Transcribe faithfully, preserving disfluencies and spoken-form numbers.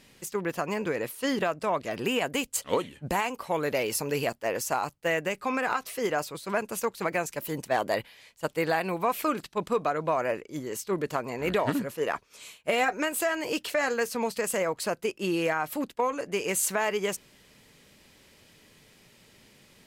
I Storbritannien då är det fyra dagar ledigt. Oj. Bank holiday som det heter. Så att eh, det kommer att firas och så väntas det också vara ganska fint väder. Så att det lär nog vara fullt på pubbar och barer i Storbritannien idag mm. för att fira. Eh, men sen ikväll så måste jag säga också att det är fotboll. Det är Sveriges